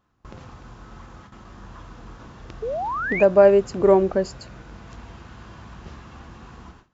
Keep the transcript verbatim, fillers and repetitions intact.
добавить громкость